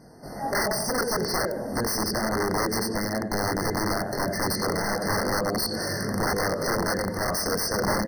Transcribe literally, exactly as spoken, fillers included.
While citizenship, this is not a religious man, they do not countries for high levels for the voting process.